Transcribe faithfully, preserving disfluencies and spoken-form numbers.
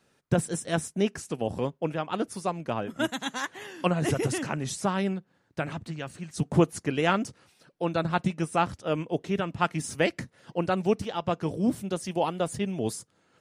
das ist erst nächste Woche und wir haben alle zusammengehalten. Und dann habe ich gesagt, das kann nicht sein, dann habt ihr ja viel zu kurz gelernt. Und dann hat die gesagt, ähm, okay, dann packe ich es weg. Und dann wurde die aber gerufen, dass sie woanders hin muss.